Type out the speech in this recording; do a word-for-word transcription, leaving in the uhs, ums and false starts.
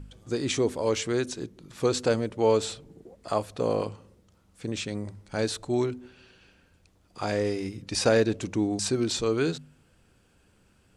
The issue of Auschwitz, it, first time it was after finishing high school. I decided to do civil service.